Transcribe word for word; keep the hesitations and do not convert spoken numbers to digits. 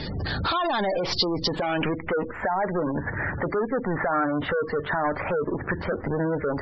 Hyana S G is designed with deep side wings. The deeper design ensures your child's head is protected in the event